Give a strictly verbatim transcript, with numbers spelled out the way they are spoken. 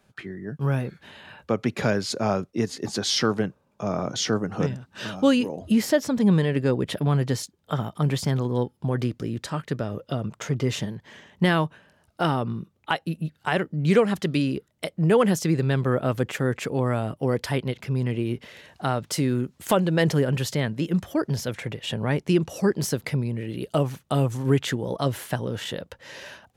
superior, right? But because uh, it's it's a servant uh, servanthood. Yeah. Uh, well, you, role. you said something a minute ago, which I want to just uh, understand a little more deeply. You talked about um, tradition. Now, um, I, I don't, you don't have to be. No one has to be the member of a church or a or a tight-knit community uh, to fundamentally understand the importance of tradition, right? The importance of community, of of ritual, of fellowship.